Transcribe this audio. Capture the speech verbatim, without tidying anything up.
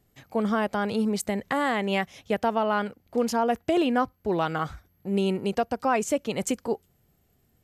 kun haetaan ihmisten ääniä ja tavallaan kun sä olet pelinappulana, niin, niin totta kai sekin, että sit kun